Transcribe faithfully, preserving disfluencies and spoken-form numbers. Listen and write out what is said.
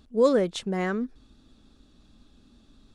Woolwich, ma'am.